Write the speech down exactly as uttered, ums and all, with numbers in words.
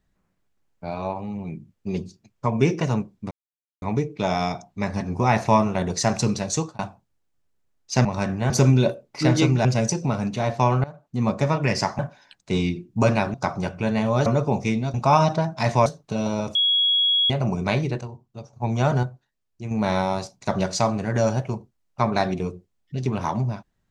Không, mình không biết cái thông không biết là màn hình của iPhone là được Samsung sản xuất hả? Sao màn hình á, Samsung là, Mình Samsung chỉ là sản xuất màn hình cho iPhone đó, nhưng mà cái vấn đề sọc đó thì bên nào cũng cập nhật lên iOS nó, còn khi nó không có hết á. iPhone ờ, nhớ là mười mấy gì đó tôi tôi không nhớ nữa, nhưng mà cập nhật xong thì nó đơ hết luôn, không làm gì được, nói chung là hỏng mà.